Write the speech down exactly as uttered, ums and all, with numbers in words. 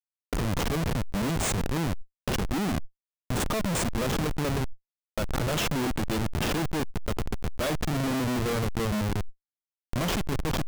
אתם מדברים כמובנים סבירים, שווים, מופקד מסדרה של הכללים. בהתחלה שמואל בגן את השבט, את הבית של מלך מרים אותו המלך. מה שהתרחש